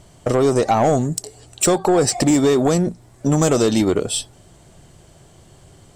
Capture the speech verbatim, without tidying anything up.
desarrollo de Aum, Choco escribe buen número de libros.